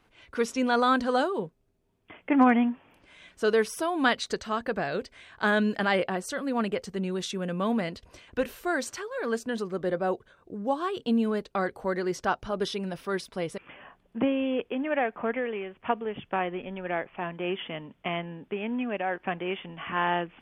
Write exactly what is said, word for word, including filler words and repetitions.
Christine Lalonde, hello. Good morning. So there's so much to talk about, um, and I, I certainly want to get to the new issue in a moment. But first, tell our listeners a little bit about why Inuit Art Quarterly stopped publishing in the first place. The Inuit Art Quarterly is published by the Inuit Art Foundation, and the Inuit Art Foundation has